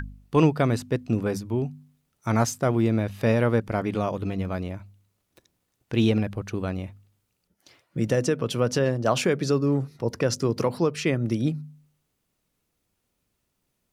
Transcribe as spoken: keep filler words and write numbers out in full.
Ponúkame spätnú väzbu a nastavujeme férové pravidlá odmeňovania. Príjemné počúvanie. Vítajte, počúvate ďalšiu epizódu podcastu o trochu lepšie em dé.